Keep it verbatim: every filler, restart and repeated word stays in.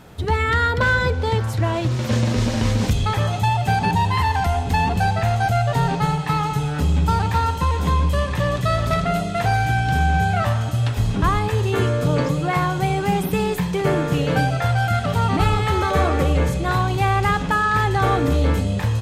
Wer meint it's right?